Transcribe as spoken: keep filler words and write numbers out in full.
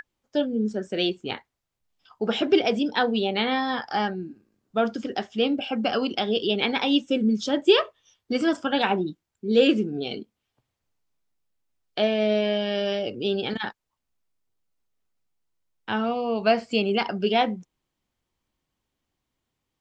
اكتر من المسلسلات يعني. وبحب القديم قوي يعني انا. أم، برضو في الافلام بحب قوي الاغاني يعني. انا اي فيلم لشادية لازم اتفرج عليه، لازم يعني. آه يعني انا اهو بس يعني لا بجد.